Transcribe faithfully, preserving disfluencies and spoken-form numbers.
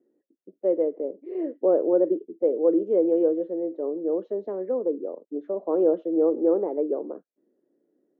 对对对，我我的理对我理解的牛油就是那种牛身上肉的油。你说黄油是牛牛奶的油吗？